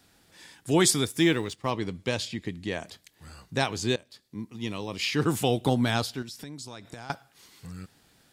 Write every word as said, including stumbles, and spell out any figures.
Voice of the theater was probably the best you could get. Wow. That was it. You know, a lot of Shure vocal masters, things like that. Wow.